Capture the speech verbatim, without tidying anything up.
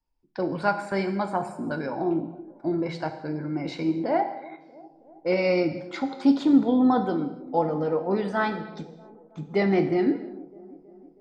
Da uzak sayılmaz aslında bir on on beş dakika yürüme şeyinde. Eee, çok tekin bulmadım oraları. O yüzden git gidemedim.